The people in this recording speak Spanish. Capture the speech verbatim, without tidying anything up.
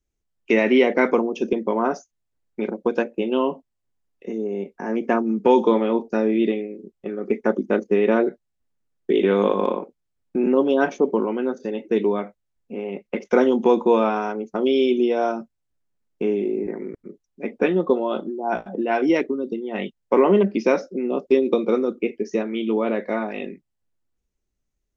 ¿Quedaría acá por mucho tiempo más? Mi respuesta es que no. Eh, a mí tampoco me gusta vivir en, en lo que es Capital Federal, pero no me hallo por lo menos en este lugar. Eh, extraño un poco a mi familia, eh, extraño como la, la vida que uno tenía ahí. Por lo menos quizás no estoy encontrando que este sea mi lugar acá